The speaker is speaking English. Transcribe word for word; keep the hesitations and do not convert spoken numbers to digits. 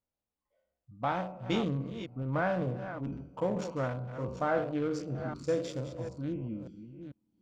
Ba- Bing reminded with Coach Grant for five years into section of review.